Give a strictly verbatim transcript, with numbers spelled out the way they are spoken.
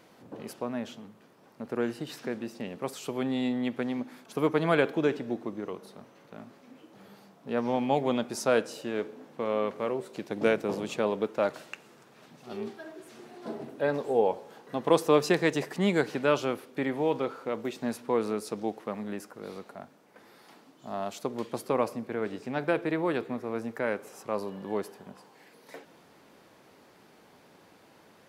explanation, натуралистическое объяснение. Просто чтобы вы, не, не поним... чтобы вы понимали, откуда эти буквы берутся. Да. Я бы мог бы написать по-русски, тогда это звучало бы так. эн о. Но просто во всех этих книгах и даже в переводах обычно используются буквы английского языка, чтобы по сто раз не переводить. Иногда переводят, но это возникает сразу двойственность.